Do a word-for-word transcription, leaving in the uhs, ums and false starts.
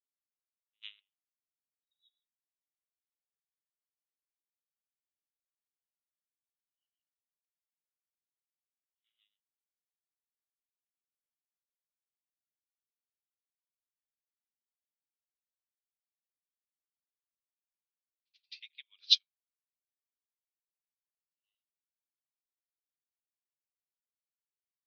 হুম। ঠিকই বলেছো।